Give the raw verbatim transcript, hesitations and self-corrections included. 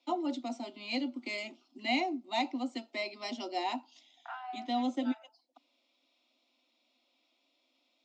não vou te passar o dinheiro, porque, né, vai que você pega e vai jogar. Ah, é então, você me